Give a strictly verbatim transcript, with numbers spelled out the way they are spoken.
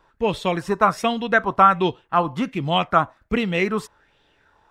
por solicitação do deputado Aldique Mota, primeiros.